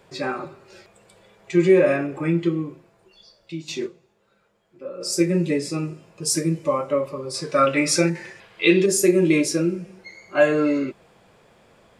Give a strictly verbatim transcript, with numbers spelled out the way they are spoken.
channel. Today I am going to teach you the second lesson, the second part of our sitar lesson. In this second lesson, I will